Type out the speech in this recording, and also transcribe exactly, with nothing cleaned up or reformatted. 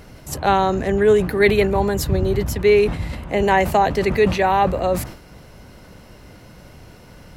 um, and really gritty in moments when we needed to be, and I thought did a good job of